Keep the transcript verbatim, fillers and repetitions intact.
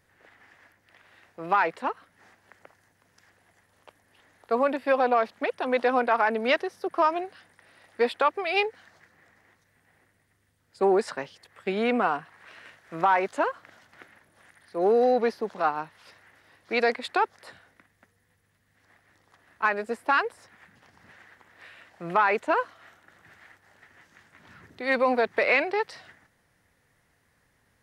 Weiter. Der Hundeführer läuft mit, damit der Hund auch animiert ist zu kommen. Wir stoppen ihn. So ist recht. Prima. Weiter. So bist du brav. Wieder gestoppt. Eine Distanz. Weiter. Die Übung wird beendet.